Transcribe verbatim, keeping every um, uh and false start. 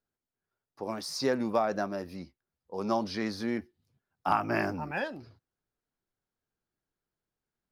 pour un ciel ouvert dans ma vie. Au nom de Jésus, Amen. Amen.